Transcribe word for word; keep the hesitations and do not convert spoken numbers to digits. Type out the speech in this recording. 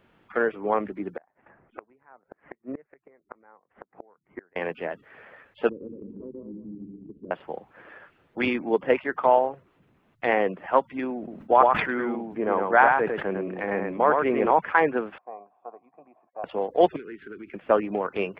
Learners want them to be the best. So we have a significant amount of support here at AniJet. So successful. We will take your call and help you walk through, you know, graphics and, and marketing and all kinds of things so that you can be successful, ultimately so that we can sell you more ink.